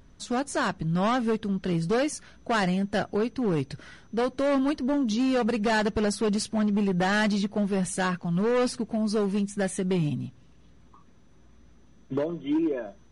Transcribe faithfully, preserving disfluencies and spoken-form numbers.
WhatsApp nove oito um três dois quatro zero oito oito. Doutor, muito bom dia, obrigada pela sua disponibilidade de conversar conosco, com os ouvintes da C B N. Bom dia.